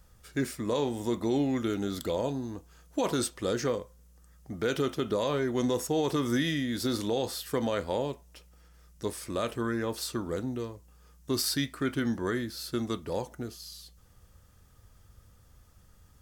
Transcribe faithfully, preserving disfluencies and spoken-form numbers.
If love the golden is gone, what is pleasure? Better to die when the thought of these is lost from my heart. The flattery of surrender, the secret embrace in the darkness.